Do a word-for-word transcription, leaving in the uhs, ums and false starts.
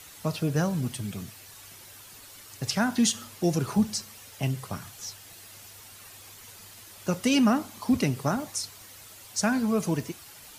wat we wel moeten doen. Het gaat dus over goed en kwaad. Dat thema, goed en kwaad, zagen we voor het